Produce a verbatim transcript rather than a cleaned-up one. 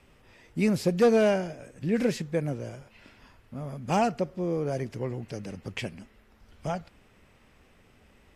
ಈಗ ಸದ್ಯದ ಲೀಡರ್ಶಿಪ್ ಏನದ ಭಾಳ ತಪ್ಪು ದಾರಿಗೆ ತಗೊಂಡು ಹೋಗ್ತಾ ಇದ್ದಾರೆ ಪಕ್ಷನ. ಭಾಳ